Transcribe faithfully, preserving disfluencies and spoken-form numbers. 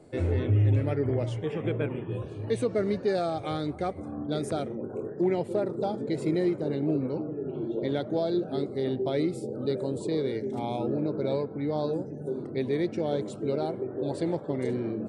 en, en el mar uruguayo. ¿Eso qué permite? Eso permite a, a ANCAP lanzar una oferta que es inédita en el mundo, en la cual el país le concede a un operador privado el derecho a explorar, como hacemos con el